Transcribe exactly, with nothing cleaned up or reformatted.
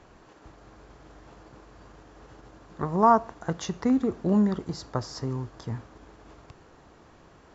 влад а четыре умер из посылки